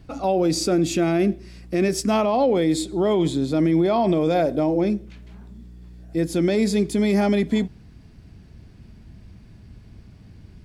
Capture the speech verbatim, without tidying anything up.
always sunshine, and it's not always roses. I mean, we all know that, don't we? It's amazing to me how many people